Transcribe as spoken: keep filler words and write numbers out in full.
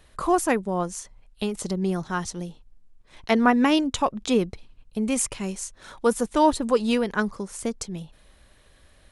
"Course I was," answered Emile heartily. "And my main top jib, in this case, was the thought of what you and Uncle said to me."